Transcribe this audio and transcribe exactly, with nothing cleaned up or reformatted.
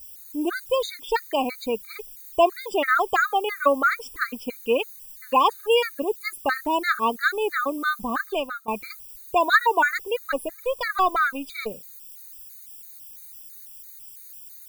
નૃત્ય શિક્ષક કહે છે કે તમને જણાવતા મને રોમાંચ થાય છે કે રાષ્ટ્રીય નૃત્ય સ્પર્ધાના આગામી રાઉન્ડમાં ભાગ લેવા માટે તમારા બાળકની પસંદગી કરવામાં આવી છે.